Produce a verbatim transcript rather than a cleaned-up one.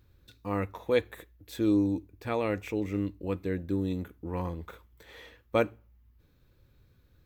are quick to tell our children what they're doing wrong. But